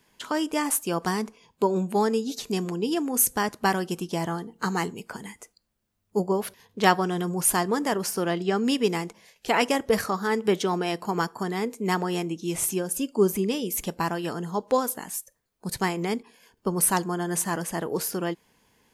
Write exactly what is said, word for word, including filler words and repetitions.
چای دست یابند به عنوان یک نمونه مثبت برای دیگران عمل می کند. او گفت جوانان مسلمان در استرالیا می بینند که اگر بخواهند به جامعه کمک کنند نمایندگی سیاسی گزینه‌ای است که برای آنها باز است. مطمئناً به مسلمانان سراسر استرالیا